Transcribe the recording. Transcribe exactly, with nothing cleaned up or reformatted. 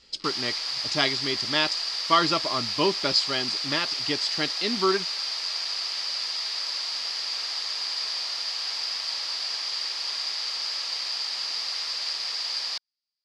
Desperate Nick. A tag is made to Matt. Fires up on both best friends. Matt gets Trent inverted.